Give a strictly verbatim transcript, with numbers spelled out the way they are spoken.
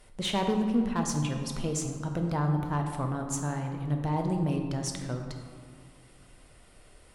The shabby-looking passenger was pacing up and down the platform outside in a badly made dust coat.